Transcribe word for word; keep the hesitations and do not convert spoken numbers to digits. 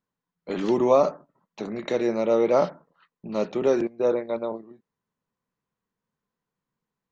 Helburua, teknikarien arabera, natura jendearengana hurbiltzea da.